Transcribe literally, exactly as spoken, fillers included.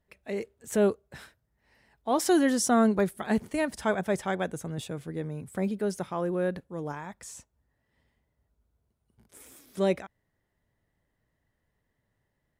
I, so also there's a song by, I think I've talked, if I talk about this on the show, forgive me. Frankie Goes to Hollywood, Relax. Like,